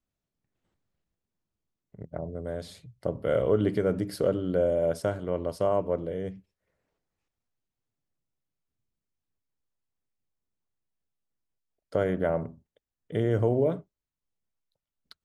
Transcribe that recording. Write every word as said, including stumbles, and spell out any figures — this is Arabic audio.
يا عم ماشي، طب قول لي كده، اديك سؤال آه، سهل ولا صعب ولا ايه؟ طيب يا عم، ايه هو